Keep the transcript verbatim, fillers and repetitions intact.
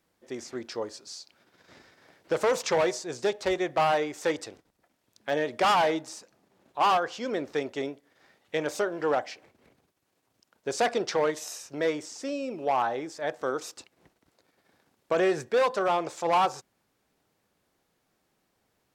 these three choices. The first choice is dictated by Satan, and it guides our human thinking in a certain direction. The second choice may seem wise at first, but it is built around the philosophy